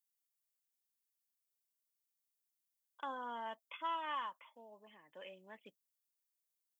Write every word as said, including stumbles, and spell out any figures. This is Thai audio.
เอ่อถ้าโทรไปหาตัวเองเมื่อ สิบ